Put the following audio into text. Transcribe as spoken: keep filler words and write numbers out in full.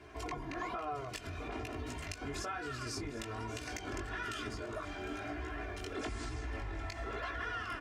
Uh, your size is deceiving on this.